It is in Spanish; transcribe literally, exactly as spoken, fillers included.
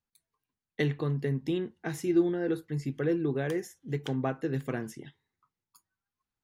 El Cotentin ha sido uno de los principales lugares de combate de Francia.